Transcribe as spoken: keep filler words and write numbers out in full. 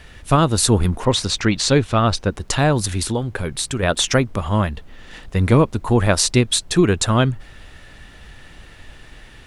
Father saw him cross the street so fast that the tails of his long coat stood out straight behind, then go up the courthouse steps two at a time.